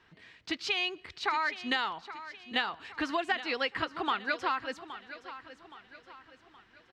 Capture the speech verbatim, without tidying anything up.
Cha-chink, charge, Cha-chink, no, charge, no. Because what does that no. do? Like, come on, real talk. Let's, come on, real talk. Let's, come on, real talk. Let's, come on, real talk.